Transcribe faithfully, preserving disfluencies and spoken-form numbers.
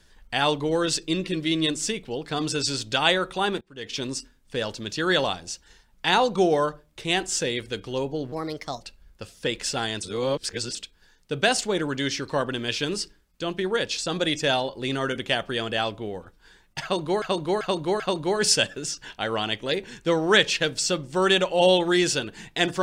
Al Gore's inconvenient sequel comes as his dire climate predictions fail to materialize. Al Gore can't save the global warming cult, the fake science. The best way to reduce your carbon emissions, don't be rich. Somebody tell Leonardo DiCaprio and Al Gore. Al Gore, Al Gore, Al Gore, Al Gore says, ironically, the rich have subverted all reason, and from